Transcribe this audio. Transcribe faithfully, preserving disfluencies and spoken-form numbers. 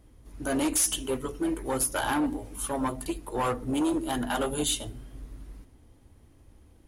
The next development was the ambo, from a Greek word meaning an elevation.